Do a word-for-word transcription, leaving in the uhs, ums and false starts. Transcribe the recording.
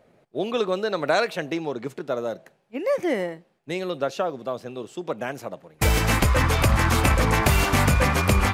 உங்களுக்கு வந்து நம்ம டைரக்ஷன் டீம் ஒரு gift தரதா இருக்கு. என்னது? நீங்களும் தர்ஷாவுக்கு சேர்ந்து ஒரு சூப்பர் டான்ஸ் ஆட போறீங்க.